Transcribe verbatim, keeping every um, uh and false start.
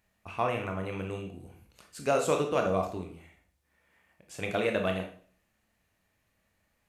hal yang namanya menunggu. Segala sesuatu itu ada waktunya. Seringkali ada banyak